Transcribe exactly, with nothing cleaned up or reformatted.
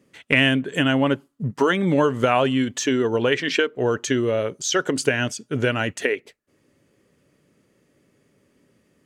And and I want to bring more value to a relationship or to a circumstance than I take.